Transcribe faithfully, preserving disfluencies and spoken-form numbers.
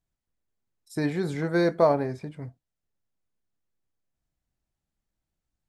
C'est juste, je vais parler, c'est tout.